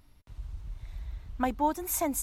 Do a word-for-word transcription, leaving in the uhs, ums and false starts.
Mae bod yn sensitif